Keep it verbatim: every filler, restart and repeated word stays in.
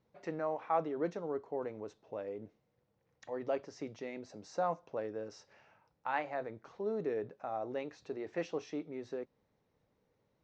To know how the original recording was played, or you'd like to see James himself play this, I have included uh, links to the official sheet music